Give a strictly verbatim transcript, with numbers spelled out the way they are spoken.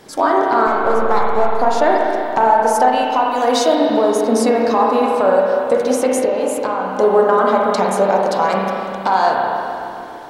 One um, was about blood pressure. Uh, the study population was consuming coffee for fifty-six days. Um, they were non-hypertensive at the time. Uh,